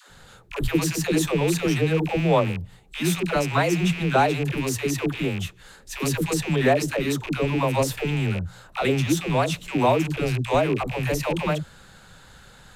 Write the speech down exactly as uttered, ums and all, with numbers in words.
Porque você selecionou seu gênero como homem. Isso traz mais intimidade entre você e seu cliente. Se você fosse mulher, estaria escutando uma voz feminina. Além disso, note que o áudio transitório acontece automaticamente.